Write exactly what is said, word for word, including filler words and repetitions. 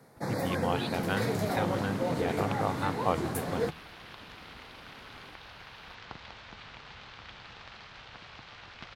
که بیمار شوند میتوانند دیگران را هم آلوده کنند.